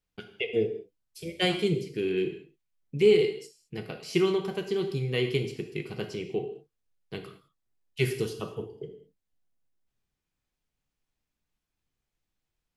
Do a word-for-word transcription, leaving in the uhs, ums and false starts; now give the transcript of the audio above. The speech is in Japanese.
でも近代建築で、なんか城の形の近代建築っていう形にこう、なんかシフトしたっぽくて。